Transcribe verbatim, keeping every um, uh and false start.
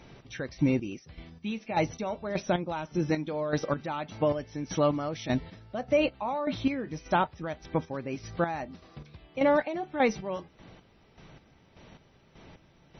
Tricks movies. These guys don't wear sunglasses indoors or dodge bullets in slow motion, but they are here to stop threats before they spread. In our enterprise world,